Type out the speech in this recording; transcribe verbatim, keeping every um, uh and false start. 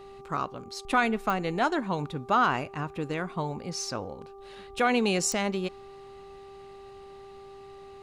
problems trying to find another home to buy after their home is sold. Joining me is Sandy